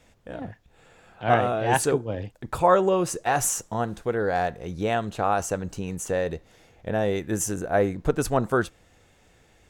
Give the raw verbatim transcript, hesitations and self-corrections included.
Yeah. yeah. All right, uh, ask so away. Carlos S on Twitter at Yamcha seventeen said, and I this is I put this one first.